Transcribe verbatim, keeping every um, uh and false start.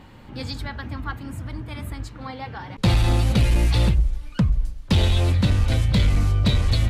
E a gente vai bater um papinho super interessante com ele agora.